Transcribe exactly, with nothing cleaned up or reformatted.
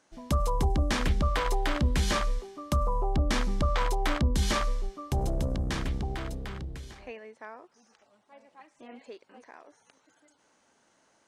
Haley's house and Peyton's house.